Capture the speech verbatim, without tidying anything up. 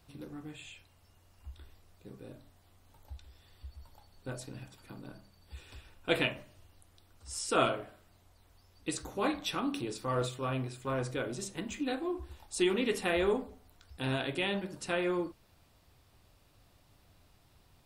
Look rubbish. A little bit. That's going to have to become that. Okay. So, it's quite chunky as far as flying as flyers go. Is this entry level? So you'll need a tail. Uh, again, with the tail,